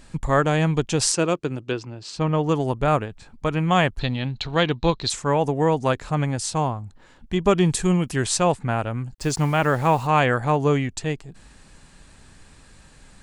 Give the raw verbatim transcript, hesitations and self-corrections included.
In part I am but just set up in the business, so know little about it. But in my opinion, to write a book is for all the world like humming a song. Be but in tune with yourself, madam, 'tis no matter how high or how low you take it.